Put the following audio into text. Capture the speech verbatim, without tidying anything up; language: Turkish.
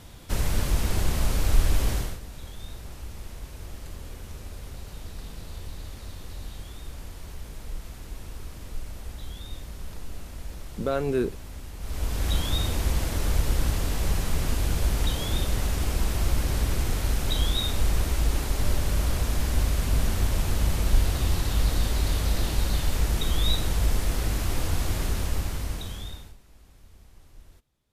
Ben de...